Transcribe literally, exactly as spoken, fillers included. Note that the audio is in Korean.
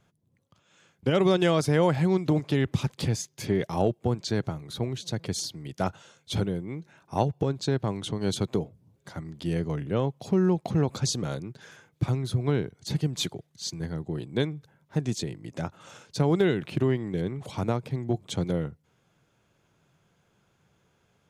네, 여러분 안녕하세요. 행운동길 팟캐스트 아홉 번째 방송 시작했습니다. 저는 아홉 번째 방송에서도 감기에 걸려 콜록콜록하지만 방송을 책임지고 진행하고 있는 한 디제이입니다. 자, 오늘 귀로 읽는 관악행복저널